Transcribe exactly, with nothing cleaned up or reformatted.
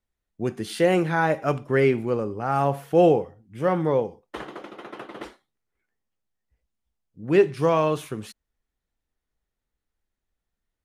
what the Shanghai upgrade will allow for. Drum roll. Withdrawals from